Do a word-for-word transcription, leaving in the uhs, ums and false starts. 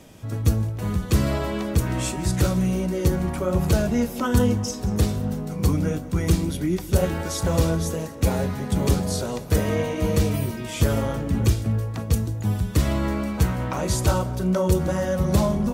She's coming in twelve thirty flight. The moonlit wings reflect the stars that guide me towards salvation. I stopped an old man along the